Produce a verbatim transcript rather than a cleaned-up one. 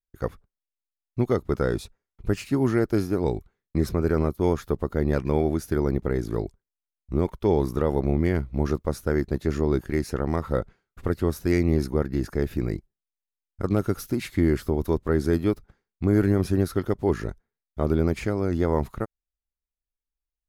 Ну как пытаюсь? Почти уже это сделал, несмотря на то, что пока ни одного выстрела не произвел. Но кто в здравом уме может поставить на тяжелый крейсер «Амаха» в противостоянии с гвардейской Афиной? Однако к стычке, что вот-вот произойдет, мы вернемся несколько позже, а для начала я вам вкратце